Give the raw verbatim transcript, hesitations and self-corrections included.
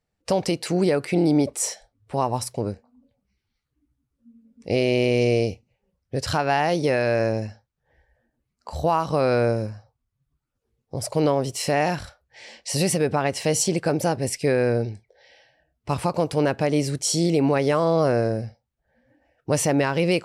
tenter tout, il n'y a aucune limite pour avoir ce qu'on veut. Et le travail, euh, croire euh, en ce qu'on a envie de faire, je sais que ça peut paraître facile comme ça, parce que parfois, quand on n'a pas les outils, les moyens, euh, moi, ça m'est arrivé.